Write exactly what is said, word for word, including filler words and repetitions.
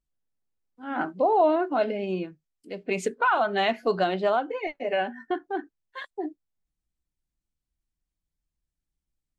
Ah, boa, olha aí. É o principal, né? Fogão e geladeira.